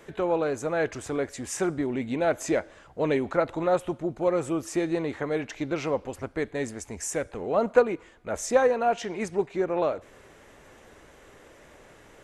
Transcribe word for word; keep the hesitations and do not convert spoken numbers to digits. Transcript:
Kvalitovalo je za najjaču selekciju Srbije u Ligi nacija. Ona je u kratkom nastupu u porazu od Sjedinjenih Američkih Država posle pet neizvesnih setova u Antali na sjajan način izblokirala